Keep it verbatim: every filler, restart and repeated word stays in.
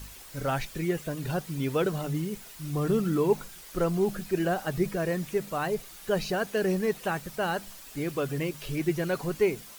राष्ट्रीय संघात निवड व्हावी म्हणून लोक प्रमुख क्रीडा अधिकाऱ्यांचे पाय कशा तऱ्हेने चाटतात ते बघणे खेदजनक होते.